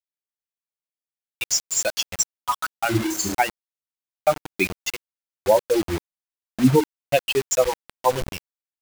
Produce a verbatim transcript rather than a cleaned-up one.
such as iris, high, water, we hope to capture some of the common names